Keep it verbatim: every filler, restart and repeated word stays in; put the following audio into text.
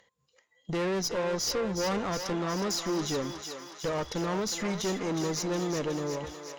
There is also one autonomous region, the Autonomous Region in Nizhny Marinov.